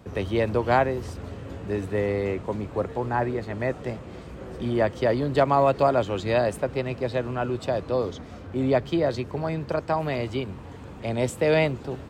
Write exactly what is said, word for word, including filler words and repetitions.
Tejiendo hogares, desde Con mi cuerpo nadie se mete, y aquí hay un llamado a toda la sociedad. Esta tiene que ser una lucha de todos, y de aquí, así como hay un Tratado Medellín, en este evento